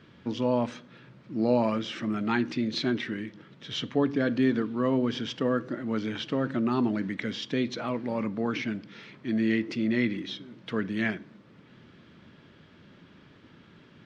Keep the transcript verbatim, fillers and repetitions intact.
off laws from the nineteenth century to support the idea that Roe was historic was a historic anomaly because states outlawed abortion in the eighteen eighties toward the end.